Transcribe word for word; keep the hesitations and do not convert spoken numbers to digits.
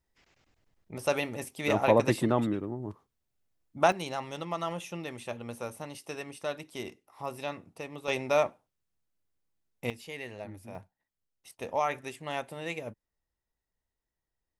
Mesela benim eski Ben bir fala pek arkadaşım işte, inanmıyorum ama. ben de inanmıyordum bana ama şunu demişlerdi mesela, sen işte demişlerdi ki Haziran Temmuz ayında e, şey dediler Hı hı. mesela, işte o arkadaşımın hayatında dedi ki